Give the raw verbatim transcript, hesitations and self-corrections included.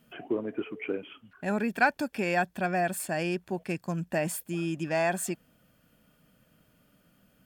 sicuramente successo. È un ritratto che attraversa epoche e contesti diversi.